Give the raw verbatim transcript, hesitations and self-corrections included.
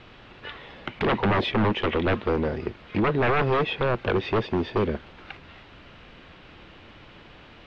No me convenció mucho el relato de nadie. Igual la voz de ella parecía sincera.